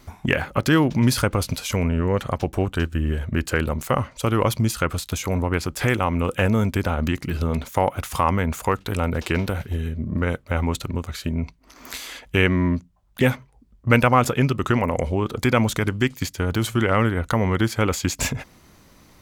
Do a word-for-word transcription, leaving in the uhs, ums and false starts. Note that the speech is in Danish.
Ja, og det er jo misrepræsentation i øvrigt. Apropos det, vi, vi talte om før, så er det jo også misrepræsentation, hvor vi altså taler om noget andet end det, der er virkeligheden, for at fremme en frygt eller en agenda øh, med, med at have modstand mod vaccinen. Øhm, ja, men der var altså intet bekymrende overhovedet, og det, der måske er det vigtigste, og det er jo selvfølgelig ærgerligt, at jeg kommer med det til allersidst,